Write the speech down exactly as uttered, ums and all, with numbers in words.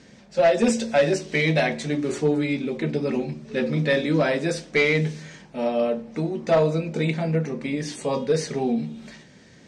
So I just I just paid, actually, before we look into the room, let me tell you, I just paid uh, two thousand three hundred rupees for this room.